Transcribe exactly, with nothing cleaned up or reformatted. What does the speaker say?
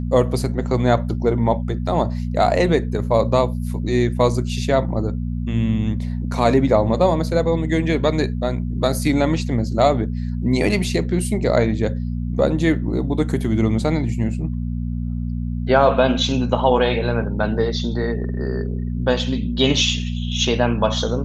örtbas etme kanunu yaptıkları bir muhabbetti ama ya elbette fa- daha f- e, fazla kişi şey yapmadı. Hmm, kale bile almadı ama mesela ben onu görünce ben de ben ben sinirlenmiştim mesela abi. Niye öyle bir şey yapıyorsun ki ayrıca? Bence e, bu da kötü bir durum. Sen ne düşünüyorsun? Ya ben şimdi daha oraya gelemedim. Ben de şimdi e, ben şimdi geniş şeyden başladım.